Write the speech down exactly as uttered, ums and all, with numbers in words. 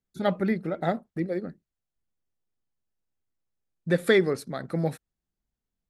Es una película. Ah, dime, dime. The Fablesman, como